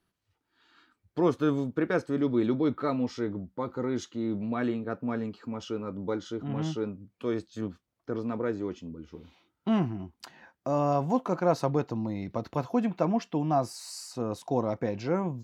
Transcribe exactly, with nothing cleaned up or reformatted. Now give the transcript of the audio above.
Просто препятствия любые, любой камушек, покрышки, малень... от маленьких машин, от больших Мгм. машин. То есть э, разнообразие очень большое. Мгм. А, Вот как раз об этом мы и под- подходим к тому, что у нас э, скоро, опять же,